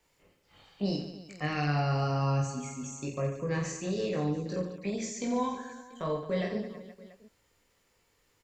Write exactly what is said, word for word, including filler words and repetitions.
Sì, eh, sì, sì, sì, qualcuna sì, non troppissimo. C'ho quella,